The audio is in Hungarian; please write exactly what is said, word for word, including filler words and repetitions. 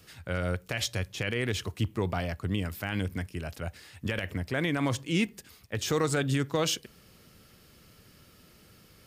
ö, testet cserél, és akkor kipróbálják, hogy milyen felnőttnek, illetve gyereknek lenni. Na most itt egy sorozatgyilkos